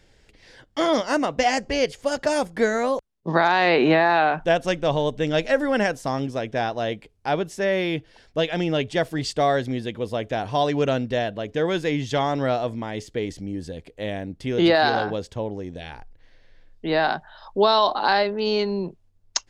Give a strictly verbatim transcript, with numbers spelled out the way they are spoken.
Oh, I'm a bad bitch. Fuck off, girl. Right, yeah. That's like the whole thing. Like everyone had songs like that. Like I would say, like, I mean, like Jeffree Star's music was like that. Hollywood Undead. Like there was a genre of MySpace music, and Tila yeah. Tequila was totally that. Yeah. Well, I mean,